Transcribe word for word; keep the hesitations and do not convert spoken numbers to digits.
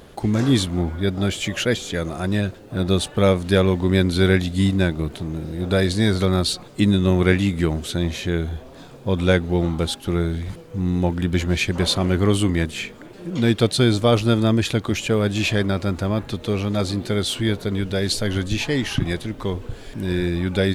ekumenicznu, jedności chrześcijan, a nie do spraw dialogu międzyreligijnego. Judaizm nie jest dla nas inną religią, w sensie odległą, bez której moglibyśmy siebie samych rozumieć. No i to, co jest ważne w namyśle Kościoła dzisiaj na ten temat, to to, że nas interesuje ten judaizm także dzisiejszy, nie tylko judaizm